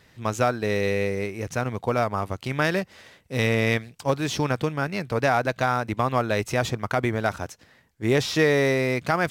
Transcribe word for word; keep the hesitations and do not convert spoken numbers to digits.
מזל יצאנו מכל המאבקים האלה. עוד איזשהו נתון מעניין, אתה יודע, עד דקה דיברנו על היציאה של מכבי מלחץ, ויש כמה